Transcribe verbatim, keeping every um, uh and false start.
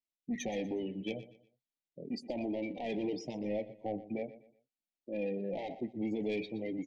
üç ay boyunca. İstanbul'dan ayrılırsam eğer komple, eee, artık Rize'de yaşamayı